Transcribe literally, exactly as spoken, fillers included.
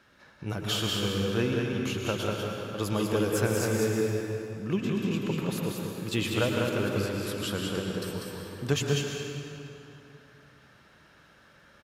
Na krzywy ryj i przytacza rozmaite recenzje ludzi, którzy po prostu gdzieś w radiu, w telewizji usłyszeli ten utwór. Dość, dość